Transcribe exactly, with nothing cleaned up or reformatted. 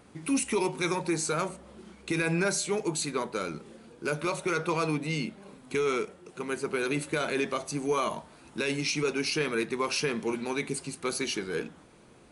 Tout ce que représentait Saf, qui est la nation occidentale. Là, lorsque la Torah nous dit que, comme elle s'appelle, Rivka, elle est partie voir la yeshiva de Shem, elle a été voir Shem pour lui demander qu'est-ce qui se passait chez elle.